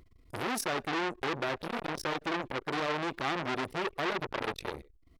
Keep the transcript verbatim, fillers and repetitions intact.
Recycling એ battery recycling પ્રક્રિયાઓની કામગીરીથી અલગ પડે છે.